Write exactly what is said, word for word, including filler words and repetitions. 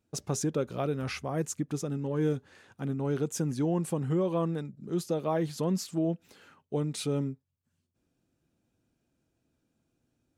Was passiert da gerade in der Schweiz? Gibt es eine neue, eine neue Rezension von Hörern in Österreich, sonst wo? Und ähm,